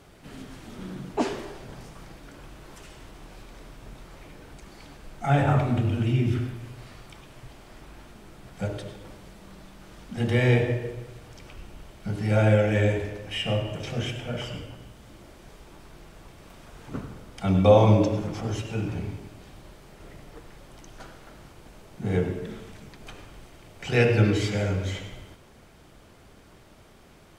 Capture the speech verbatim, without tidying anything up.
I happen to believe that the day that the I R A shot the first person and bombed the first building, they played themselves